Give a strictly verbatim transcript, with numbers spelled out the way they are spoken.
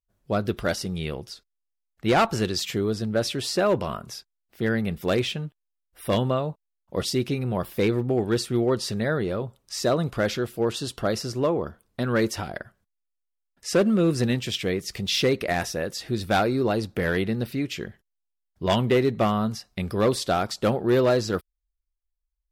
while depressing yields. The opposite is true as investors sell bonds, fearing inflation, FOMO, or seeking a more favorable risk-reward scenario. Selling pressure forces prices lower and rates higher. Sudden moves in interest rates can shake assets whose value lies buried in the future. Long-dated bonds and growth stocks don't realize their